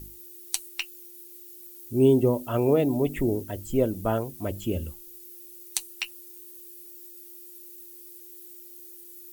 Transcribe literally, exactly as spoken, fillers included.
Ng'injo ang'wen mochung' achiel bang' machielo.